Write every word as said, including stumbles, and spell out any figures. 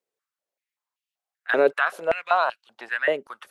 انا انت عارف ان انا بقى كنت زمان كنت